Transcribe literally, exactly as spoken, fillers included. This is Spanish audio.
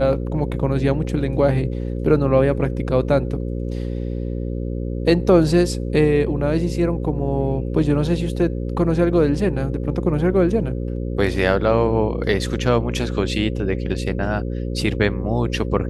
como que conocía mucho el lenguaje, pero no lo había practicado tanto. Entonces, eh, una vez hicieron como, pues yo no sé si usted conoce algo del SENA, ¿de pronto conoce algo del SENA? Pues he hablado, he escuchado muchas cositas de que el SENA sirve mucho porque